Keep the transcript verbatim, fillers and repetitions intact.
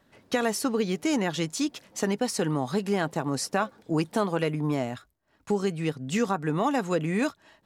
Car la sobriété énergétique, ça n'est pas seulement régler un thermostat ou éteindre la lumière. Pour réduire durablement la voilure,